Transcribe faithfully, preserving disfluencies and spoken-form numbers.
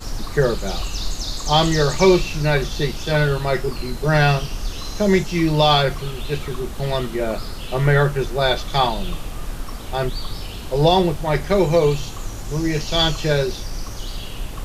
to care about. I'm your host, United States Senator Michael G. Brown, coming to you live from the District of Columbia, America's last colony. I'm along with my co-host, Maria Sanchez,